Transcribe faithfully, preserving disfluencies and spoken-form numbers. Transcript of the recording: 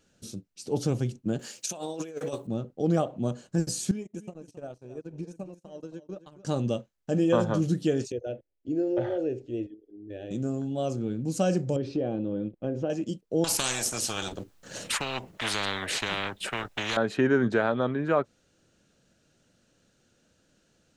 İşte o tarafa gitme. Şu an oraya bakma. Onu yapma. Hani sürekli sana şeyler söylüyor. Ya da biri sana saldıracak oluyor arkanda. Hani ya da Aha. durduk yere şeyler. İnanılmaz etkileyici bir oyun yani. İnanılmaz bir oyun. Bu sadece başı yani oyun. Hani sadece ilk on saniyesini söyledim. Çok güzelmiş ya. Çok iyi. Yani şey dedin cehennem deyince